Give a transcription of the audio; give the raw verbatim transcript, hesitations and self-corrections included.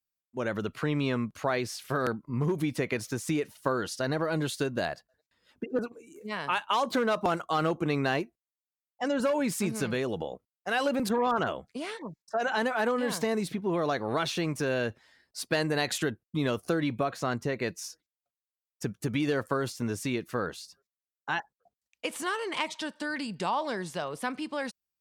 whatever the premium price for movie tickets to see it first. I never understood that. Because yeah. I, I'll turn up on, on opening night, and there's always seats mm-hmm. available. And I live in Toronto. Yeah. So I, I, I don't yeah. understand these people who are like rushing to spend an extra, you know, thirty bucks on tickets to, to be there first and to see it first. I, it's not an extra thirty dollars though. Some people are